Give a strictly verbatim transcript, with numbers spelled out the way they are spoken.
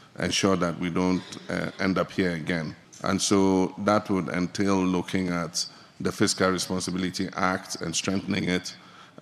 ensure that we don't uh, end up here again. And so that would entail looking at the Fiscal Responsibility Act and strengthening it,